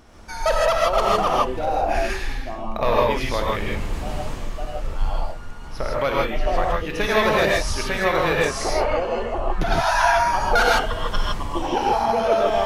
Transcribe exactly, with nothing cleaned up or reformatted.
Oh my god. Oh, he's fucking. Sorry, buddy, buddy. You're taking all the hits. You're taking all the hits.